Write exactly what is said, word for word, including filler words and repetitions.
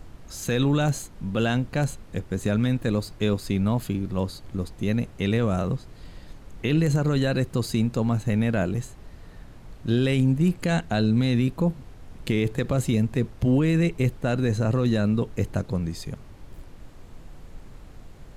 células blancas, especialmente los eosinófilos, los tiene elevados, el desarrollar estos síntomas generales le indica al médico que este paciente puede estar desarrollando esta condición.